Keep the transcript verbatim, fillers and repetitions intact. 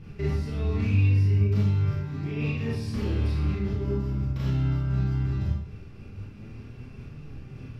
It's so easy for me to slip to you.